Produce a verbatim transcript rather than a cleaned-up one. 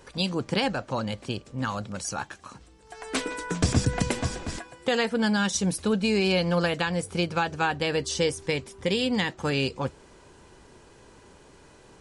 Knjigu treba poneti na odmor svakako. Telefon na našem studiju je nula jedan tri dva dva devet šest pet tri na koji